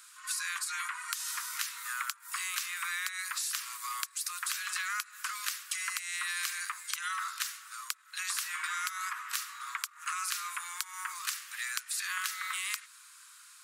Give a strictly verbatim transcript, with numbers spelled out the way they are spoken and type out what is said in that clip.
Сердце меня и словам, что твердят другие. Я люблю лишь тебя, но разговор бред всем не